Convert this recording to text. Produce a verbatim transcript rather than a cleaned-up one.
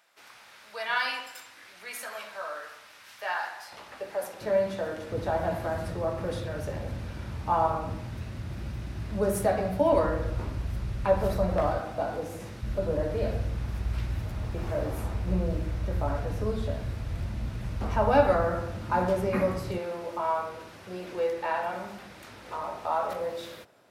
When I recently heard that the Presbyterian Church, which I have friends who are parishioners in, um, was stepping forward, I personally thought that was a good idea because we need to find a solution. However, I was able to um, meet with Adam, uh, Bob and Rich